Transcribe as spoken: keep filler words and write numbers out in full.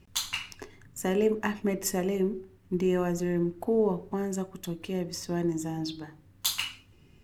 Salim Ahmed Salim ndiye waziri mkuu wa kwanza kutokea visiwani Zanzibar.